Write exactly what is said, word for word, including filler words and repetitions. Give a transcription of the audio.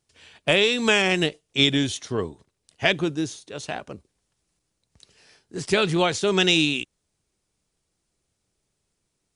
Amen. It is true. How could this just happen? This tells you why so many